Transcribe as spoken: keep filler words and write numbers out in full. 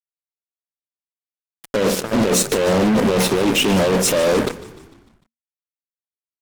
A thunderstorm was raging outside.